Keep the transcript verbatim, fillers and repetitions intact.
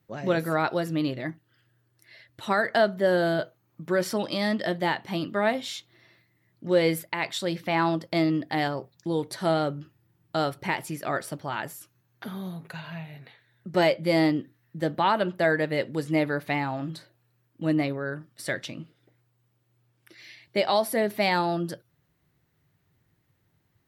was. What a garrote was, me neither. Part of the bristle end of that paintbrush was actually found in a little tub of Patsy's art supplies. Oh, God. But then the bottom third of it was never found when they were searching. They also found